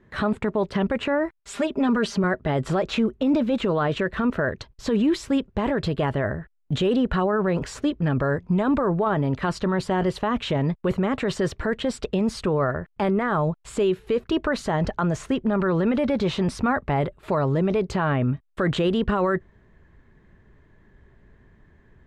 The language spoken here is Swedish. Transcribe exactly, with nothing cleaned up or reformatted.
Comfortable temperature? Sleep Number smart beds let you individualize your comfort, so you sleep better together. J D Power ranks Sleep Number number one in customer satisfaction with mattresses purchased in-store. And now, save fifty percent on the Sleep Number limited edition smart bed for a limited time. For J D Power